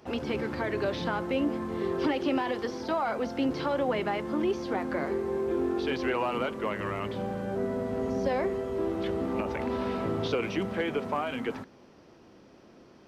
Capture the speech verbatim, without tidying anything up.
Let me take her car to go shopping. When I came out of the store, it was being towed away by a police wrecker. Seems to be a lot of that going around. Sir? Nothing. So did you pay the fine and get the...